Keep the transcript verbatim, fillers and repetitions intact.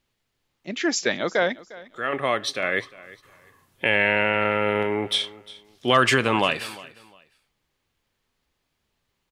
Interesting. Okay. Groundhog's Day. And Larger Than Life.